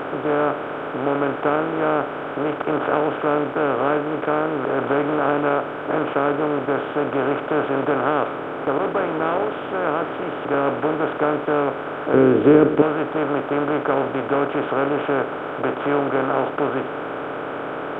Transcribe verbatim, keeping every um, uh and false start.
der momentan ja nicht ins Ausland reisen kann, wegen einer Entscheidung des Gerichtes in Den Haag. Darüber hinaus hat sich der Bundeskanzler sehr positiv mit Hinblick auf die deutsch-israelische Beziehungen auch positioniert.